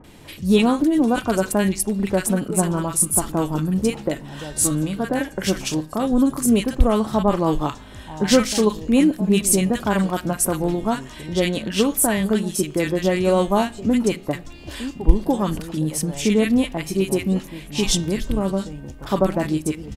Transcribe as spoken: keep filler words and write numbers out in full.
Ең алдымен олар Қазақстан Республикасының заңнамасын сақтауға міндетті. Сонымен қатар жұртшылыққа оның қызметі туралы хабарлауға, жұртшылықпен белсенді қарым-қатынаста болуға және жыл сайынғы есептерді жариялауға міндетті. Бұл қоғамдық кеңес мүшелеріне әсер ететін шешімдер туралы хабардар етеді.